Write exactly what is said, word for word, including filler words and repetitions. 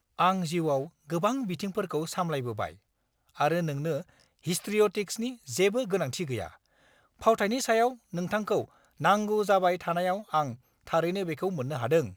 आं जिउआव गोबां बिथिंफोरखौ सामलायबोबाय आरो नोंनो हिस्ट्रिय'निक्सनि जेबो गोनांथि गैया। फावथायनि सायाव नोंथांखौ नांगौ जाबाय थानायाव आं थारैनो बेखौ मोननो हादों।